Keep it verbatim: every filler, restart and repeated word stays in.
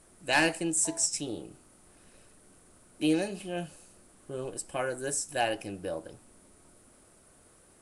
Vatican sixteen. The Invention Room is part of this Vatican building.